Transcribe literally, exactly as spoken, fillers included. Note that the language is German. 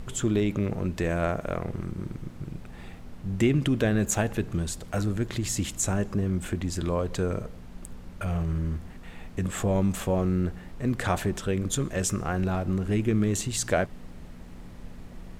zu legen und der ähm, dem du deine Zeit widmest, also wirklich sich Zeit nehmen für diese Leute ähm, in Form von einen Kaffee trinken, zum Essen einladen, regelmäßig Skype